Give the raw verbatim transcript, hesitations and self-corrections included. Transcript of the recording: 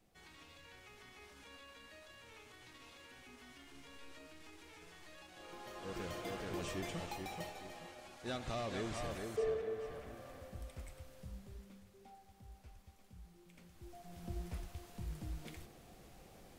我学唱，学唱，让他외우세요，외우세요。